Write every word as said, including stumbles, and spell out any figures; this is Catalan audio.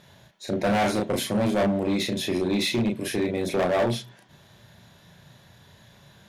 Centenars de persones van morir sense judici ni procediments legals